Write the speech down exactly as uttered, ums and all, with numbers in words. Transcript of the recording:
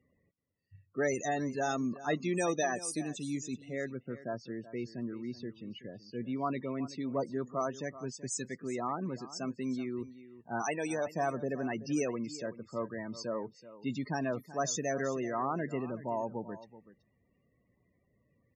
Great, and um, I do know that students are usually paired with professors based on your research interests. So do you want to go into what your project was specifically on? Was it something you, uh, I know you have to have a bit of an idea when you start the program, so did you kind of flesh it out earlier on, or did it evolve over time?